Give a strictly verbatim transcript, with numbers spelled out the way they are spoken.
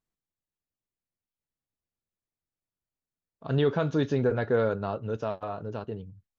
啊，你有看最近的那个哪哪吒哪吒电影吗？